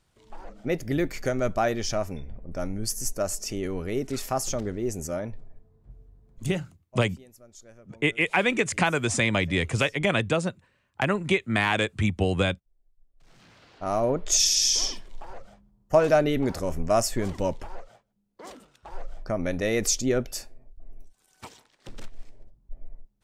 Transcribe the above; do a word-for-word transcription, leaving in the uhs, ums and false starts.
Mit Glück können wir beide schaffen. Und dann müsste es das theoretisch fast schon gewesen sein. Yeah, like, it, it, I think it's kind of the same idea. Because, again, it doesn't, I don't get mad at people that... Autsch. Voll daneben getroffen. Was für ein Bob. Komm, wenn der jetzt stirbt...